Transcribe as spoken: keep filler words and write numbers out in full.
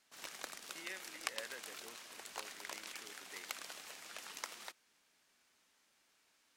P M Lee added that those principles remain true today.